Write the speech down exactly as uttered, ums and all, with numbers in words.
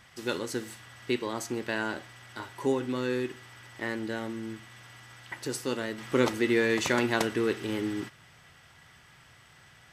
We've got lots of people asking about uh, chord mode, and um, just thought I'd put up a video showing how to do it in